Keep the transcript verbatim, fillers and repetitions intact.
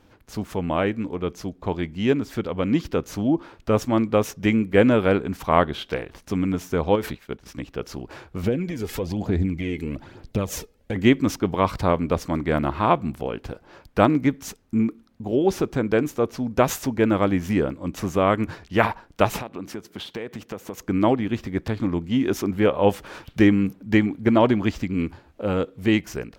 zu vermeiden oder zu korrigieren. Es führt aber nicht dazu, dass man das Ding generell in Frage stellt. Zumindest sehr häufig führt es nicht dazu. Wenn diese Versuche hingegen das Ergebnis gebracht haben, das man gerne haben wollte, dann gibt es eine große Tendenz dazu, das zu generalisieren und zu sagen, ja, das hat uns jetzt bestätigt, dass das genau die richtige Technologie ist und wir auf dem, dem genau dem richtigen äh, Weg sind.